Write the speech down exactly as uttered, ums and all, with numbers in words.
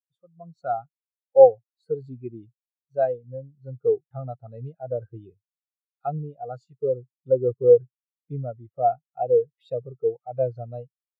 सतबांसा अ सोरजिगिरि जाय नों जोंखौ थांना थानायनि आदार होयो। आंनि आलासिफोर, लोगोफोर, बिमा-बिफा आरो फिसाफोरखौ आदार जानाय